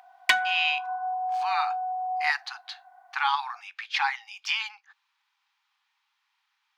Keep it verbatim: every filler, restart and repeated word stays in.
И в этот траурный печальный день